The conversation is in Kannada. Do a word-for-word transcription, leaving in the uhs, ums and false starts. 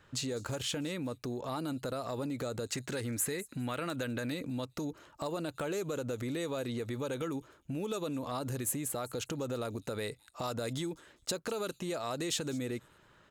ಜಿಯ ಘರ್ಷಣೆ ಮತ್ತು ಆನಂತರ ಅವನಿಗಾದ ಚಿತ್ರಹಿಂಸೆ, ಮರಣದಂಡನೆ ಮತ್ತು ಅವನ ಕಳೇಬರದ ವಿಲೇವಾರಿಯ ವಿವರಗಳು ಮೂಲವನ್ನು ಆಧರಿಸಿ ಸಾಕಷ್ಟು ಬದಲಾಗುತ್ತವೆ. ಆದಾಗ್ಯೂ, ಚಕ್ರವರ್ತಿಯ ಆದೇಶದ ಮೇರೆಗೆ